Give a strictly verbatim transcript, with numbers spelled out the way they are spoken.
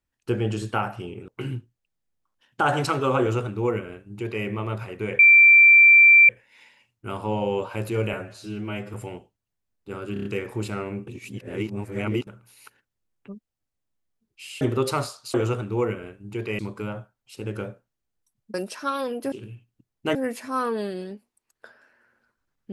这边就是大厅，大厅唱歌的话，有时候很多人，你就得慢慢排队，然后还只有两只麦克风，然后就是得互相比一分两米。你们都唱，有时候很多人，你就得什么歌啊？谁的歌？我们唱就是那就是唱。